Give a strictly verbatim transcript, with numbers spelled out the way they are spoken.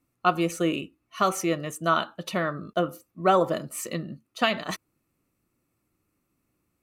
Obviously, halcyon is not a term of relevance in China.